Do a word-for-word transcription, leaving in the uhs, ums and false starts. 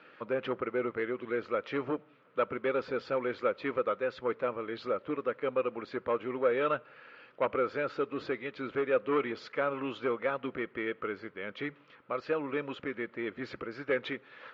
Durante o primeiro período legislativo da primeira sessão legislativa da décima oitava legislatura da Câmara Municipal de Uruguaiana, com a presença dos seguintes vereadores: Carlos Delgado, P P, presidente; Marcelo Lemos, P D T, vice-presidente;